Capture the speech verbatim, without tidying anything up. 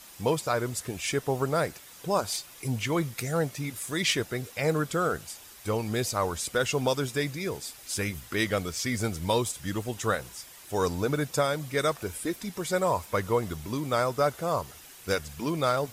Most items can ship overnight. Plus, enjoy guaranteed free shipping and returns. Don't miss our special Mother's Day deals. Save big on the season's most beautiful trends. For a limited time, get up to fifty percent off by going to Blue Nile dot com. That's Blue Nile